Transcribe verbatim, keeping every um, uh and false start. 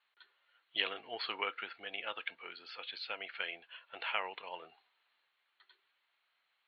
Yellen also worked with many other composers such as Sammy Fain and Harold Arlen.